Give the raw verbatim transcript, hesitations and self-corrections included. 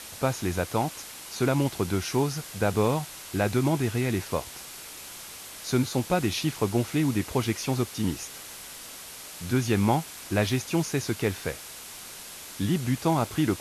passent les attentes, cela montre deux choses. D'abord, la demande est réelle et forte. Ce ne sont pas des chiffres gonflés ou des projections optimistes. Deuxièmement, la gestion sait ce qu'elle fait. Lip Butan a pris le